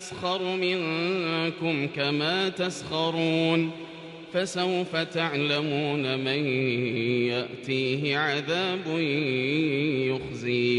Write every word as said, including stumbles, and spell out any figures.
نسخر منكم كما تسخرون فسوف تعلمون من يأتيه عذاب يخزيه